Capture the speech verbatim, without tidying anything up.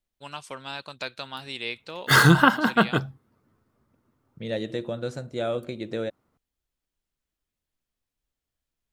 ¿Una forma de contacto más directo o cómo sería? Mira, yo te cuento, Santiago, que yo te voy